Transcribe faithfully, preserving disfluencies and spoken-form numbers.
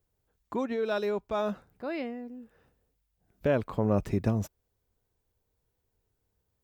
God jul allihopa! God jul! Välkomna till dans.